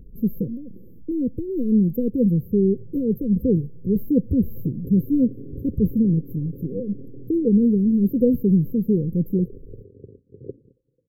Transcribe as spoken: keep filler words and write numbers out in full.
是什么？那当然，你在电子书要这样做不是不行，可是它不是那么直觉，所以我们人还是跟实体世界有一个接触。